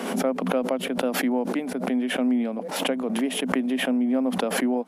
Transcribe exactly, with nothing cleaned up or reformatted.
Całe Podkarpacie trafiło pięćset pięćdziesiąt milionów, z czego dwieście pięćdziesiąt milionów trafiło